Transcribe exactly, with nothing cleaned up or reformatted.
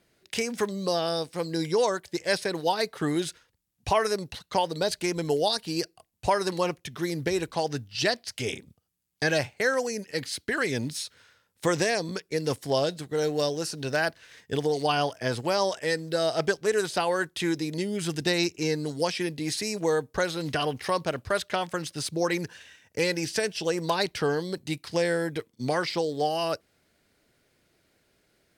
came from uh, from New York, the S N Y crews. Part of them called the Mets game in Milwaukee. Part of them went up to Green Bay to call the Jets game. And a harrowing experience for them in the floods. We're going to uh, listen to that in a little while as well. And uh, a bit later this hour to the news of the day in Washington, D C, where President Donald Trump had a press conference this morning and essentially, my term, declared martial law